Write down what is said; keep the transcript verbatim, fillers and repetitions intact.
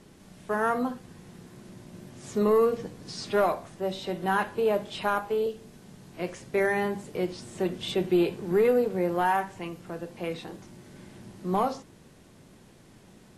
Firm, smooth strokes. This should not be a choppy experience. It should be really relaxing for the patient. Most